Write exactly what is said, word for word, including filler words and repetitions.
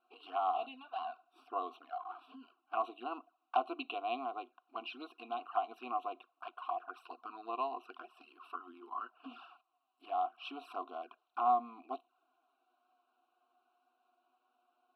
Yeah. I didn't know that. Throws me off. Mm. And I was like, you're, at the beginning, I was like, when she was in that crying scene, I was like, I caught her slipping a little. I was like, I see you for who you are. Mm. Yeah, she was so good. Um, what?